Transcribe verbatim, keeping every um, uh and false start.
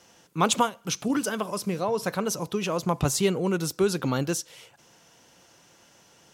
manchmal sprudelt es einfach aus mir raus, da kann das auch durchaus mal passieren, ohne dass es böse gemeint ist.